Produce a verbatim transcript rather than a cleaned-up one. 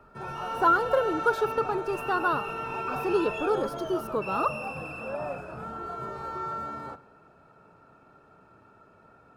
సాయంత్రం ఇంకో షిఫ్ట్ పని చేస్తావా? అసలు ఎప్పుడూ రెస్ట్ తీసుకోవా?